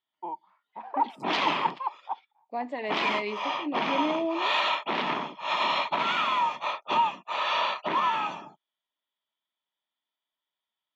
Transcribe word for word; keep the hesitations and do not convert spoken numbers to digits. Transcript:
Uh. Cónchale, si me dice que no tiene uno.